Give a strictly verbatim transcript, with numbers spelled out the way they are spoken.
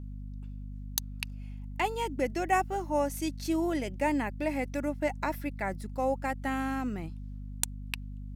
Enye gbedoɖaƒexɔ si tsiwo le Ghana kple ɣetoɖoƒe Afrika dukɔwo katã me.